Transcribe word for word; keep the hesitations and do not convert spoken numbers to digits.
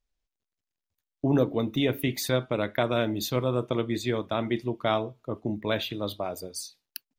Una quantia fixa per a cada emissora de televisió d'àmbit local que compleixi les bases.